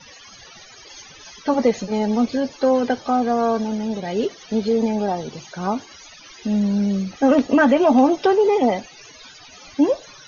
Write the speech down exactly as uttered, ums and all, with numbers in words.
そうですね。もうずっと、だから何年ぐらい ?にじゅう 年ぐらいですか？うーん。まあでも本当にね、ん